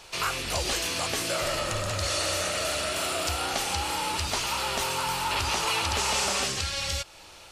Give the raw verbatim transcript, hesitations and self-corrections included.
I'm going under.